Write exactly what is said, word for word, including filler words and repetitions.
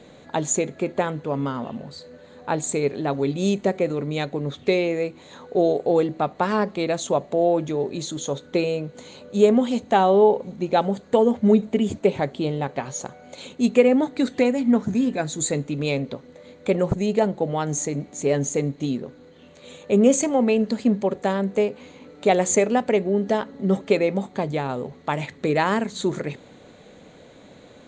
al ser que tanto amábamos, al ser la abuelita que dormía con ustedes o, o el papá que era su apoyo y su sostén. Y hemos estado, digamos, todos muy tristes aquí en la casa. Y queremos que ustedes nos digan sus sentimientos, que nos digan cómo han, se han sentido. En ese momento es importante que al hacer la pregunta nos quedemos callados para esperar sus respuestas.